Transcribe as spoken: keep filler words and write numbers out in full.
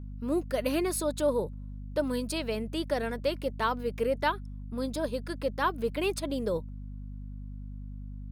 मूं कॾहिं न सोचियो हो त मुंहिंजे वेनती करण ते किताब विक्रेता मुंहिंजो हिकु किताबु विकिणे छॾींदो।